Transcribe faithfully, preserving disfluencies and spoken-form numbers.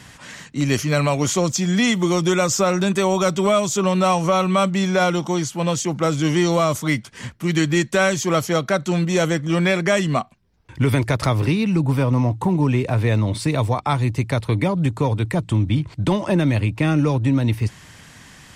Il est finalement ressorti libre de la salle d'interrogatoire selon Narval Mabila, le correspondant sur place de V O A Afrique. Plus de détails sur l'affaire Katumbi avec Lionel Gaïma. Le vingt-quatre avril, le gouvernement congolais avait annoncé avoir arrêté quatre gardes du corps de Katumbi, dont un Américain, lors d'une manifestation.